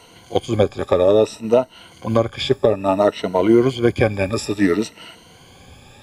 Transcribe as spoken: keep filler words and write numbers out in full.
otuz metrekare arasında. Bunları kışlık barınağına akşam alıyoruz ve kendilerini ısıtıyoruz.